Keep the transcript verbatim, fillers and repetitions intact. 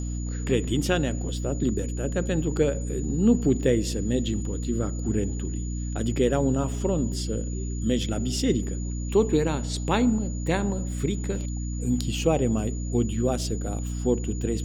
Credința ne-a costat libertatea pentru că nu puteai să mergi împotriva curentului. Adică era un afront să mergi la biserică. Totul era spaimă, teamă, frică, închisoare mai odioasă ca Fortul treisprezece